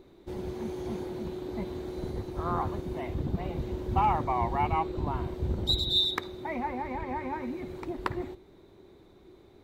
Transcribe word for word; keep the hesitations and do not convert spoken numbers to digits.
Oh, look at that. Man, just a fireball right off the line. Hey, hey, hey, hey, hey, hey, yes, yes, yes.